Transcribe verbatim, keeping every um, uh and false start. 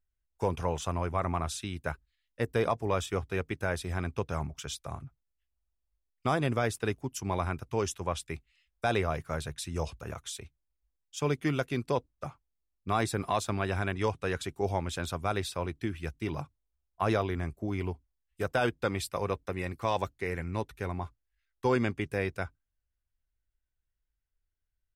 Control sanoi varmana siitä, ettei apulaisjohtaja pitäisi hänen toteamuksestaan. Nainen väisteli kutsumalla häntä toistuvasti väliaikaiseksi johtajaksi. Se oli kylläkin totta. Naisen asema ja hänen johtajaksi kohoamisensa välissä oli tyhjä tila, ajallinen kuilu ja täyttämistä odottavien kaavakkeiden notkelma, toimenpiteitä